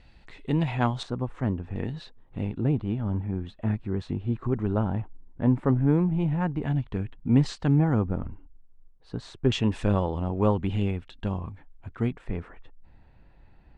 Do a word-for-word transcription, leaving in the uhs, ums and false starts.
in the house of a friend of his, a lady on whose accuracy he could rely, and from whom he had the anecdote, Mister Marrowbone. Suspicion fell on a well-behaved dog, a great favourite.